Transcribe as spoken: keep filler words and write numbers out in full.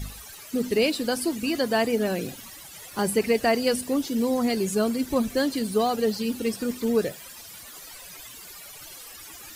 no trecho da subida da Ariranha. As secretarias continuam realizando importantes obras de infraestrutura.